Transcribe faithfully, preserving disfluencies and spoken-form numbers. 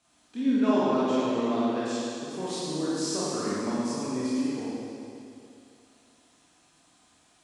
Do you know about John Romanovich, the force of the word suffering among some of these people?